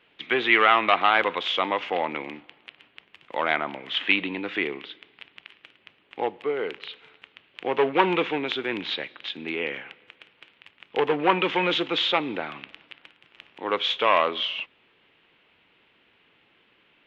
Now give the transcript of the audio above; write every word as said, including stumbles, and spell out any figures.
He's busy around the hive of a summer forenoon. Or animals feeding in the fields. Or birds. Or the wonderfulness of insects in the air. Or the wonderfulness of the sundown. Or of stars